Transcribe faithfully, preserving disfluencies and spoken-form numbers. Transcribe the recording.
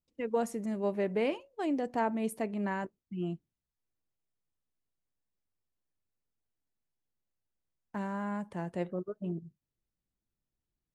Chegou a se desenvolver bem ou ainda está meio estagnado? Sim. Ah, tá, tá evoluindo.